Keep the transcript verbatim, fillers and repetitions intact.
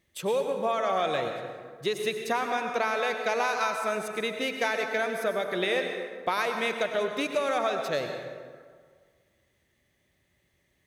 क्षोभ भऽ रहल अछि जे शिक्षा मंत्रालय कला आ संस्कृति कार्यक्रम सभक लेल पाई में कटौती कऽ रहल छै।